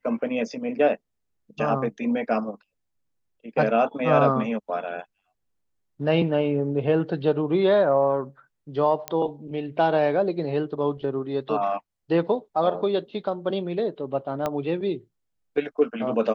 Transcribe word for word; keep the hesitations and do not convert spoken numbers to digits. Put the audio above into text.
Company ऐसी मिल जाए जहाँ पे हाँ। दिन में काम होता है। ठीक है, रात में यार अब हाँ, नहीं हो पा रहा है। नहीं नहीं, हेल्थ जरूरी है, और जॉब तो मिलता रहेगा लेकिन हेल्थ बहुत जरूरी है। तो हाँ। देखो, अगर और कोई अच्छी कंपनी मिले तो बताना मुझे भी। बिल्कुल बिल्कुल हाँ, बताओ।